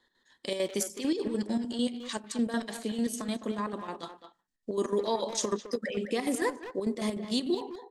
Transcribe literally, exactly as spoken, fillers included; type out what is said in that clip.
آه، تستوي، ونقوم ايه حاطين بقى مقفلين الصينيه كلها على بعضها، والرقاق شربته بقت جاهزه، وانت هتجيبه